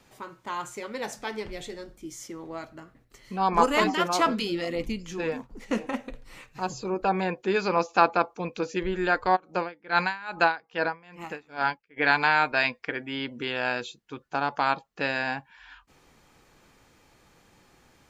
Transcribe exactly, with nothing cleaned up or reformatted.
Fantastica, a me la Spagna piace tantissimo, guarda. No, ma vorrei andarci sono... a vivere, ti giuro. Sì, sì, assolutamente. Io sono stata appunto Siviglia, Cordova e Granada. Chiaramente eh. Cioè, anche Granada è incredibile, c'è tutta la parte